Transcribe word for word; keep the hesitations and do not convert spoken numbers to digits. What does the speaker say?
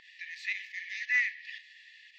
Did he say fifty?